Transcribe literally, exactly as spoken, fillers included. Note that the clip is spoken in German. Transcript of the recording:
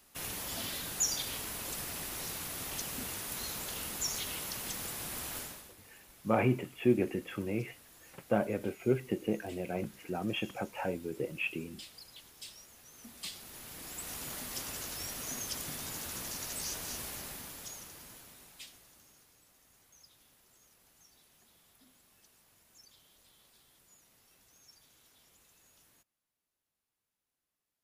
Wahid zögerte zunächst, da er befürchtete, eine rein islamische Partei würde entstehen.